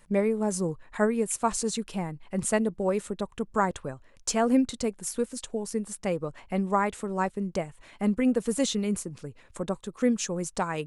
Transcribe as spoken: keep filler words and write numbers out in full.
Mary Lazo, hurry as fast as you can, and send a boy for Doctor Brightwell. Tell him to take the swiftest horse in the stable, and ride for life and death, and bring the physician instantly, for Doctor Grimshaw is dying.